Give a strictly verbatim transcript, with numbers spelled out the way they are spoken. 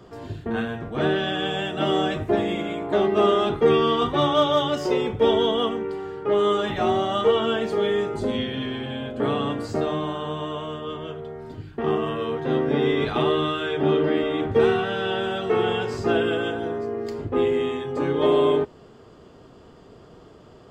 And when I think of the cross he bore, my eyes with teardrops start. Out of the ivory palaces into a